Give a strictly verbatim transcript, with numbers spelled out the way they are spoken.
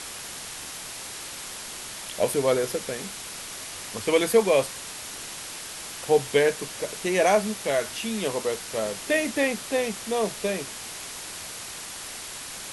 Alceu Valença tem. Alceu Valença eu gosto. Roberto Carlos. Tem Erasmo Carlos. Tinha Roberto Carlos. Tem, tem, tem. Não, tem.